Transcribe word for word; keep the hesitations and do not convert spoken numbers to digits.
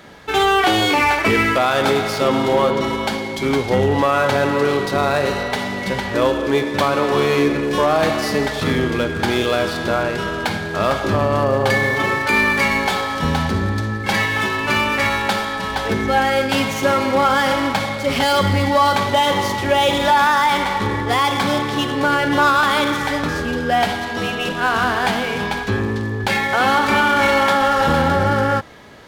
If I need someone to hold my hand real tight, to help me fight away the fright since you left me last night, uh-huh. If I need someone to help me walk that straight line that will keep my mind since you left me behind, uh-huh.